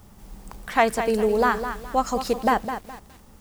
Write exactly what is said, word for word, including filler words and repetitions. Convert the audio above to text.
ใครจะไปรู้ล่ะว่าเขาคิดแบบ